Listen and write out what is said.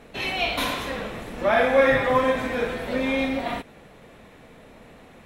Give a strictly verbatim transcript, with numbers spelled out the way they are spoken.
Right away, you're going into the clean